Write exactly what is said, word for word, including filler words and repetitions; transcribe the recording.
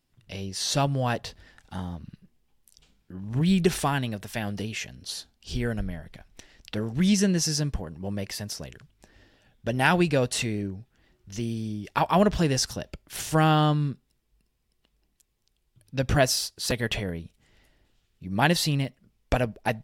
a somewhat um, redefining of the foundations here in America. The reason this is important will make sense later. But now we go to the... I, I want to play this clip from the press secretary. You might have seen it, but I, I